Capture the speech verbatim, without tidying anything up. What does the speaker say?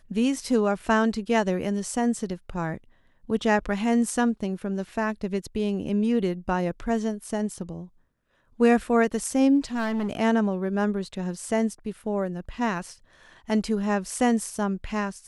These two are found together in the sensitive part, which apprehends something from the fact of its being immuted by a present sensible. Wherefore at the same time an animal remembers to have sensed before in the past, and to have sensed some past